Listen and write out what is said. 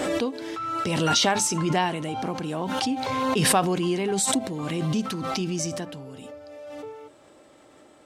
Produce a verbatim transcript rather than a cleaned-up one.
per lasciarsi guidare dai propri occhi e favorire lo stupore di tutti i visitatori.